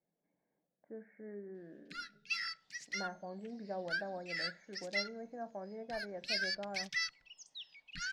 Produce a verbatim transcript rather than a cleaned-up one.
就是买黄金比较稳，但我也没试过。但因为现在黄金的价格也特别高，然后